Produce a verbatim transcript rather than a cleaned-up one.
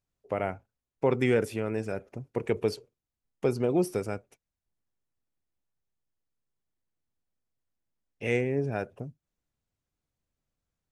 para, por diversión, exacto, porque pues, pues me gusta, exacto, exacto.